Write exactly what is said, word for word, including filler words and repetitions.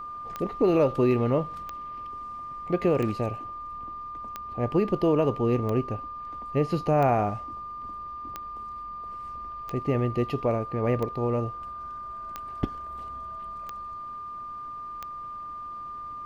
Creo que por todos lados puedo irme, ¿no? Yo quiero revisar. O sea, me puedo ir por todos lados, puedo irme ahorita. Esto está... efectivamente hecho para que me vaya por todos lados.